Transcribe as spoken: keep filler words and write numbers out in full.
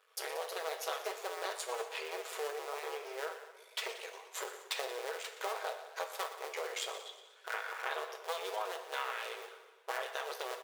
So he went to the Mets. If the Mets want to pay you forty million dollars a year, take it for ten years. Go ahead, have fun, enjoy yourselves. I don't. Well, you wanted nine, right? That was the